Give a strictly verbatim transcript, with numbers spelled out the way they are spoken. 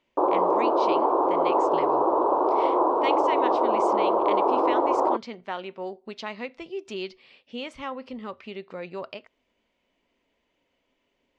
and reaching the next level. Thanks so much for listening, and if you found this content valuable, which I hope that you did, here's how we can help you to grow your ex-